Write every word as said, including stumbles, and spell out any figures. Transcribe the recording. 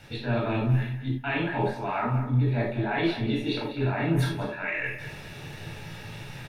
ähm, die Einkaufswagen ungefähr gleichmäßig auf die Reihen zu verteilen.